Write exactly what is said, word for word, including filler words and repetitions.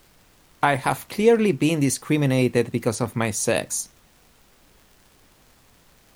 I have clearly been discriminated because of my sex.